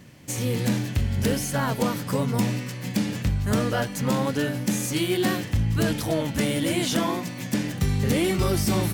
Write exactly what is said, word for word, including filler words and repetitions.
De savoir comment un battement de cils peut tromper les gens. Les mots sont